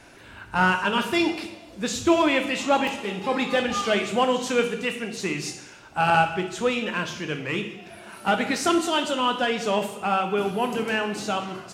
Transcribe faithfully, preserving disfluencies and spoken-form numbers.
Uh, and I think the story of this rubbish bin probably demonstrates one or two of the differences uh, between Astrid and me. Uh, because sometimes on our days off, uh, we'll wander around some